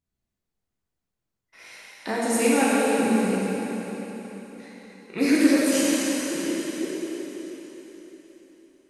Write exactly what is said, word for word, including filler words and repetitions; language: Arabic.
انا تسعين ولا مية وكام؟ مية وتلاتين.